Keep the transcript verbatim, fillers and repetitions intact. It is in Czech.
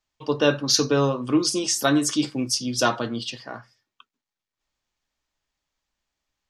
poté působil v různých stranických funkcích v západních Čechách.